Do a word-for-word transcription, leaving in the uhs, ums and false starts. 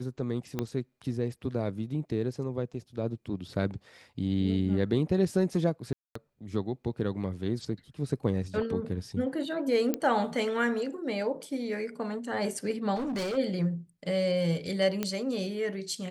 também que se você quiser estudar a vida inteira, você não vai ter estudado tudo, sabe? E é Uhum. bem interessante. Você já, você já jogou pôquer alguma vez? Você- O que que você conhece de Eu nu- pôquer assim? nunca joguei. Então, tem um amigo meu que eu ia comentar isso. O irmão dele, é, ele era engenheiro e tinha